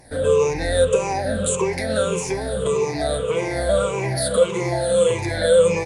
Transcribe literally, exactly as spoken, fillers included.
Сколько на все было наплевать, сколько